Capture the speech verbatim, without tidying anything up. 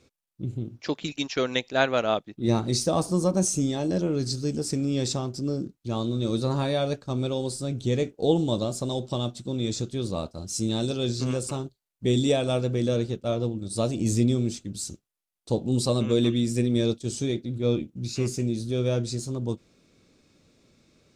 Hı hı. Çok ilginç örnekler var abi. Ya işte aslında zaten sinyaller aracılığıyla senin yaşantını planlanıyor. O yüzden her yerde kamera olmasına gerek olmadan sana o panoptik onu yaşatıyor zaten. Sinyaller Hı aracılığıyla hı, sen belli yerlerde belli hareketlerde bulunuyorsun. Zaten izleniyormuş gibisin. Toplum sana hı böyle hı, bir izlenim yaratıyor. Sürekli gö- bir şey seni izliyor veya bir şey sana bakıyor.